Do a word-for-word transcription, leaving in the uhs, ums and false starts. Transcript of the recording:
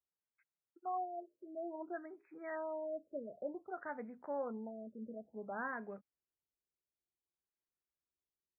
Nossa, meu irmão também tinha essa. Ele trocava de cor na temperatura da água?